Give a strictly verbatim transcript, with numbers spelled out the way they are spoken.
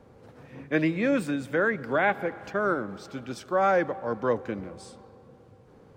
And he uses very graphic terms to describe our brokenness.